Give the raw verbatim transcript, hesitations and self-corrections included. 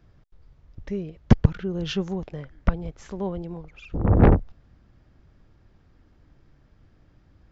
Ты тупорылое животное, понять слова не можешь.